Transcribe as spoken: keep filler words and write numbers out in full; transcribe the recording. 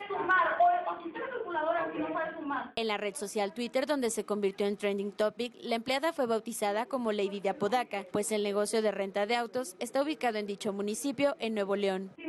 En la red social Twitter, donde se convirtió en trending topic, la empleada fue bautizada como Lady de Apodaca, pues el negocio de renta de autos está ubicado en dicho municipio, en Nuevo León.